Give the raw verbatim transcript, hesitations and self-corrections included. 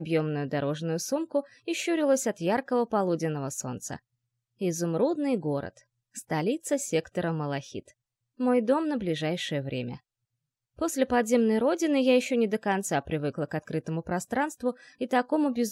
объемную дорожную сумку и щурилась от яркого полуденного солнца. Изумрудный город. Столица сектора Малахит. Мой дом на ближайшее время. После подземной родины я еще не до конца привыкла к открытому пространству и такому безумию.